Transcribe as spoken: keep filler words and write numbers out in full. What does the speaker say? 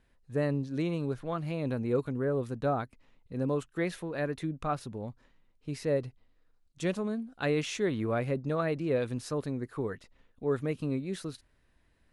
Then, leaning with one hand on the oaken rail of the dock, in the most graceful attitude possible, he said, "Gentlemen, I assure you I had no idea of insulting the court, or of making a useless